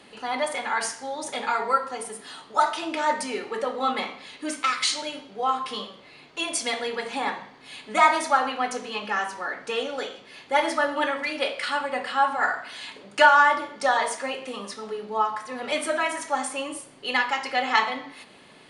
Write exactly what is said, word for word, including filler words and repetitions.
He planted us in our schools and our workplaces. What can God do with a woman who's actually walking intimately with Him? That is why we want to be in God's Word daily. That is why we want to read it cover to cover. God does great things when we walk through Him. And sometimes it's blessings. Enoch got to go to heaven.